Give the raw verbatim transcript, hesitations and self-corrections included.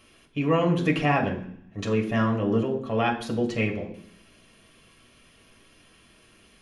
He roamed the cabin until he found a little collapsible table.